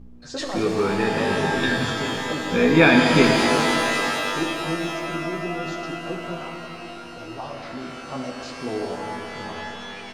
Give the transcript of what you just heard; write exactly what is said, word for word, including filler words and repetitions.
çıkıyor böyle. E, yani genç.